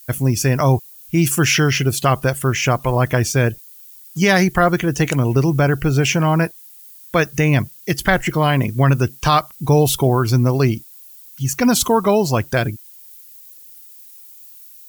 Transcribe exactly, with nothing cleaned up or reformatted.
definitely saying, oh, he for sure should have stopped that first shot. But like I said, yeah, he probably could have taken a little better position on it. But damn, it's Patrik Laine, one of the top goal scorers in the league. He's going to score goals like that.